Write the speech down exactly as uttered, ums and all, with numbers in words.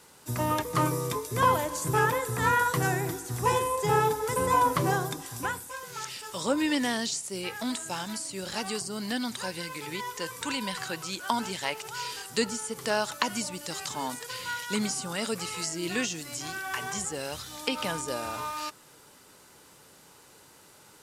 Remue-ménage, c'est Ondes Femmes sur Radio Zone quatre-vingt-treize virgule huit tous les mercredis en direct de dix-sept heures à dix-huit heures trente. L'émission est rediffusée le jeudi à dix heures et quinze heures.